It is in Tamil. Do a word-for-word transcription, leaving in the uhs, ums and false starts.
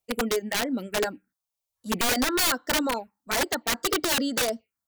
கொண்டிருந்தாள் மங்களம். இது என்னம்மா அக்கிரமம்? வயத்த பத்திக்கிட்டு எரியுதே.